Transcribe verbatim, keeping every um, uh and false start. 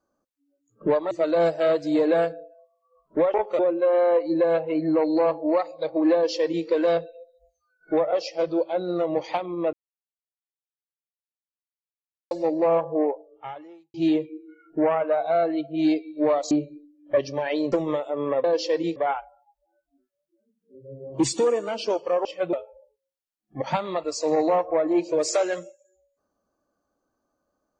ومن فلا هادي له وأشهد أن لا إله إلا الله وحده لا شريك له وأشهد أن محمد صلى الله عليه وعلى آله وصحبه أجمعين ثم أما لا شريك بعد. История нашего пророка Мухаммада саллаллаху алейхи вассалям